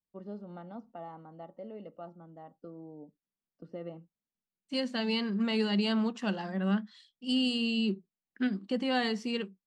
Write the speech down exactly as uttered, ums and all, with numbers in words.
recursos humanos para mandártelo y le puedas mandar tu, tu C V. Sí, está bien, me ayudaría mucho, la verdad. Y, ¿qué te iba a decir?